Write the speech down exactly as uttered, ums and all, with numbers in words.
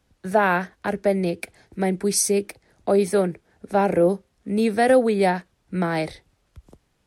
Dda, arbennig, mae'n bwysig, oeddwn, farw, nifer o wya, maer.